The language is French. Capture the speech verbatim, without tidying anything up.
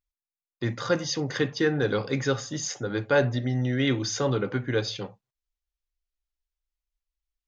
Les traditions chrétiennes et leur exercice n'avaient pas diminué au sein de la population.